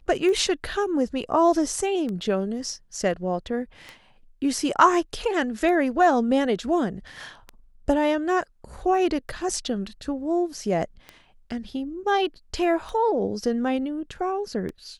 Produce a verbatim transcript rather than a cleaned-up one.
"But you should come with me all the same, Jonas," said Walter. "You see, I can very well manage one, but I am not quite accustomed to wolves yet, and he might tear holes in my new trousers."